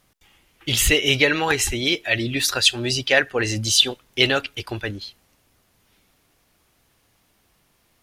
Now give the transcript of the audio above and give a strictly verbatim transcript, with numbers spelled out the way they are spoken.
Il s'est également essayé à l'illustration musicale pour les éditions Enoch et Cie.